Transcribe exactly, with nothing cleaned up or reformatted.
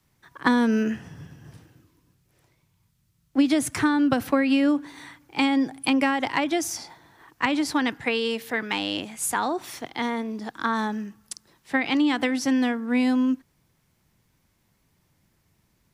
Um, we just come before you, and and God, I just I just want to pray for myself and um, for any others in the room